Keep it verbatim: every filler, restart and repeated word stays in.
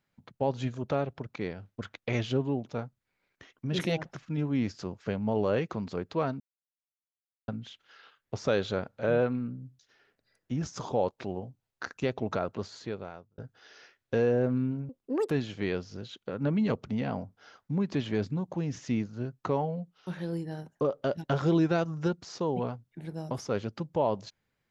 Tu podes ir votar porquê? Porque és adulta. Mas quem é que Exato. definiu isso? Foi uma lei com dezoito anos. Ou seja, hum, esse rótulo que, que é colocado pela sociedade, hum, Muito muitas vezes, na minha opinião, muitas vezes não coincide com boa realidade. a, a- a realidade da Sim, pessoa. é Ou verdade. seja, tu podes